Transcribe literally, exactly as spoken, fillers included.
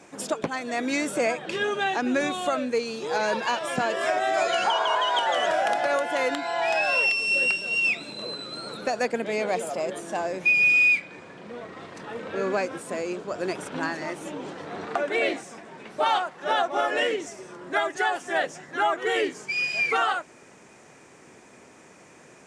Stop playing their music and move from the um, outside building, that they're going to be arrested. So we'll wait and see what the next plan is. Police! Fuck the police! No justice! No peace! Fuck!